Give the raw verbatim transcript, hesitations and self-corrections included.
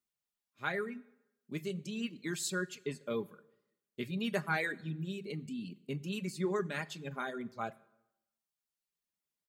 Hiring? With Indeed, your search is over. If you need to hire, you need Indeed. Indeed is your matching and hiring platform.